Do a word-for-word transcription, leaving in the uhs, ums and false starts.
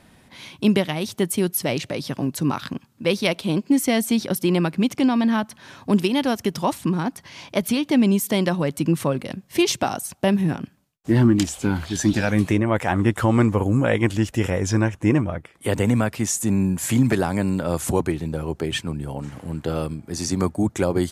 im Bereich der C O zwei Speicherung zu machen. Welche Erkenntnisse er sich aus Dänemark mitgenommen hat und wen er dort getroffen hat, erzählt der Minister in der heutigen Folge. Viel Spaß beim Hören. Ja, Herr Minister, wir sind gerade in Dänemark angekommen. Warum eigentlich die Reise nach Dänemark? Ja, Dänemark ist in vielen Belangen äh, Vorbild in der Europäischen Union. Und äh, es ist immer gut, glaube ich,